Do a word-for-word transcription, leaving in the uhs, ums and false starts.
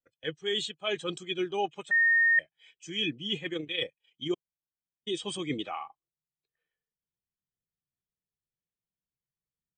에프에이 십팔 전투기들도 포착 주일 미 해병대 이 호 소속입니다.